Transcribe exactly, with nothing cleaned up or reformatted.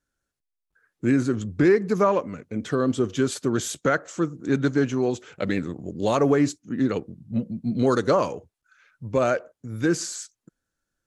This is a big development in terms of just the respect for individuals. I mean, a lot of ways, you know, m- more to go, but this